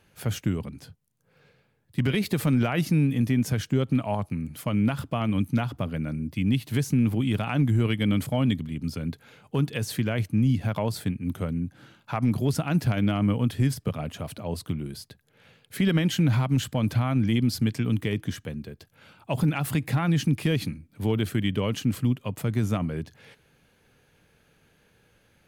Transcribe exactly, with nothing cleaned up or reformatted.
verstörend. Die Berichte von Leichen in den zerstörten Orten, von Nachbarn und Nachbarinnen, die nicht wissen, wo ihre Angehörigen und Freunde geblieben sind und es vielleicht nie herausfinden können, haben große Anteilnahme und Hilfsbereitschaft ausgelöst. Viele Menschen haben spontan Lebensmittel und Geld gespendet. Auch in afrikanischen Kirchen wurde für die deutschen Flutopfer gesammelt.